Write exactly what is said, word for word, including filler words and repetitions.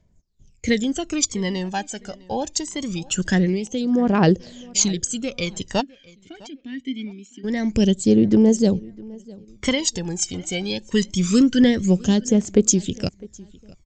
Credința creștină ne învață că orice serviciu care nu este imoral și lipsit de etică face parte din misiunea Împărăției lui Dumnezeu. Creștem în sfințenie cultivându-ne vocația specifică.